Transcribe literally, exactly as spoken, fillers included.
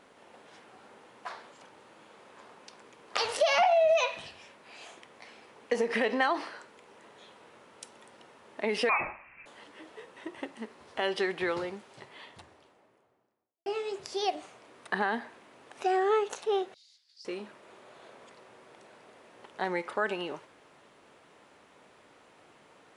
Is it good now? Are you sure? As you're drooling. Huh? See? I'm recording you.